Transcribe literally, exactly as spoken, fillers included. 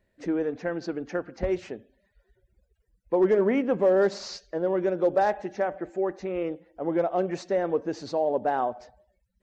to it in terms of interpretation. But we're going to read the verse, and then we're going to go back to chapter fourteen, and we're going to understand what this is all about.